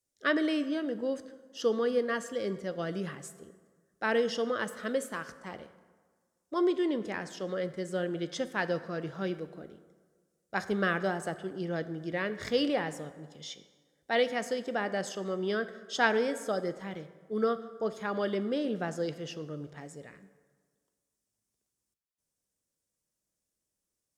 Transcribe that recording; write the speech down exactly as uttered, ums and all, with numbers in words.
املیدیا می گفت شما یه نسل انتقالی هستین. برای شما از همه سخت تره. ما می دونیم که از شما انتظار میره چه فداکاری هایی بکنید. وقتی مردا ازتون ایراد می گیرن خیلی عذاب می کشید. برای کسایی که بعد از شما میان شرایط ساده تره. اونا با کمال میل وظایفشون رو میپذیرن.